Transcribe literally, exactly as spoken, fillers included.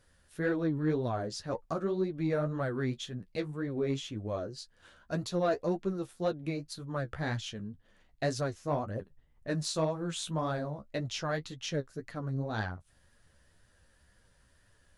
fairly realize how utterly beyond my reach in every way she was, until I opened the floodgates of my passion, as I thought it, and saw her smile and tried to check the coming laugh.